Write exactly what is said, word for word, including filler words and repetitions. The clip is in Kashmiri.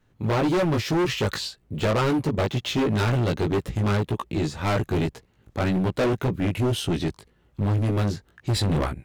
واریاہ مشہوٗر شخص جوان تہٕ بچہٕ چھِ نعرٕ لگٲوِتھ حمایتُک اظہار کٔرِتھ پنٕنۍ مُتعلقہٕ ویڈیو سوٗزِتھ مُہِمہِ منٛز حصہٕ نِوان۔